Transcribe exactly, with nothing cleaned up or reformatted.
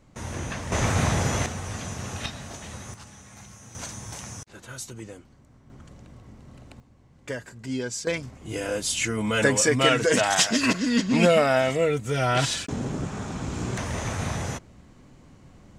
That has to be them. Quer que guia assim? Yeah, that's true, mano. Tem que ser Marta. Não, Marta.